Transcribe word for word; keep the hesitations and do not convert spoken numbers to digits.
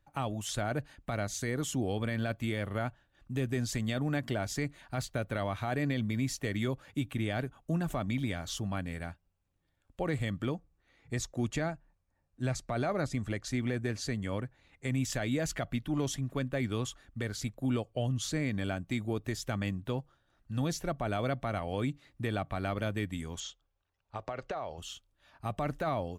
a usar para hacer su obra en la tierra, desde enseñar una clase hasta trabajar en el ministerio y criar una familia a su manera. Por ejemplo, escucha las palabras inflexibles del Señor en Isaías capítulo cincuenta y dos, versículo once en el Antiguo Testamento, nuestra palabra para hoy de la palabra de Dios. Apartaos, apartaos,